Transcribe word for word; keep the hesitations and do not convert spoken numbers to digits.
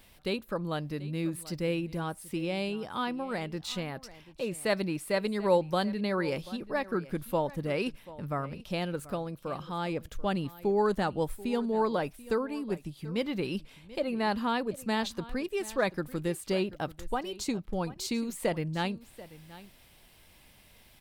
Update from London News Today dot C A, I'm Miranda Chant. A seventy-seven-year-old London area heat record could fall today. Environment Canada is calling for a high of twenty-four that will feel more like thirty with the humidity. Hitting that high would smash the previous record for this date of twenty-two point two set in nineteen